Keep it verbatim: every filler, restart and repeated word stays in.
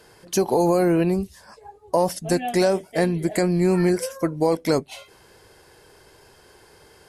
took over running of the club and became New Mills Football Club.